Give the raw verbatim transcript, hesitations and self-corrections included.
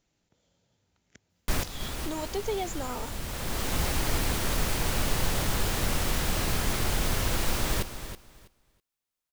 Ну вот это я знала.